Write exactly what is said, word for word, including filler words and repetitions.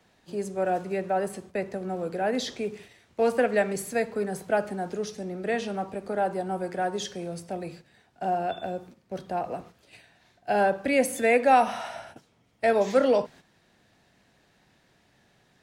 izbora dvije tisuće dvadeset pete. u Novoj Gradiški. Pozdravljam i sve koji nas prate na društvenim mrežama preko Radija Nove Gradiške i ostalih uh, uh, portala. Uh, prije svega, evo vrlo